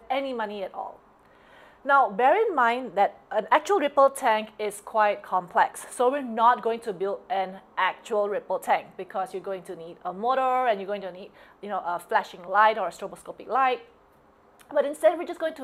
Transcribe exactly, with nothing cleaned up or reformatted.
any money at all. Now, bear in mind that an actual Ripple tank is quite complex. So we're not going to build an actual Ripple tank because you're going to need a motor and you're going to need, you know, a flashing light or a stroboscopic light. But instead, we're just going to